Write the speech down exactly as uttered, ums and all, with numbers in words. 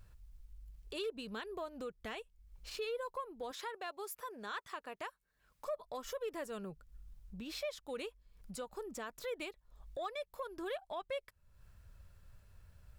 এই বিমানবন্দরটায় সেইরকম বসার ব্যবস্থা না থাকাটা খুব অসুবিধাজনক, বিশেষ করে যখন যাত্রীদের অনেকক্ষণ ধরে অপেক্ষা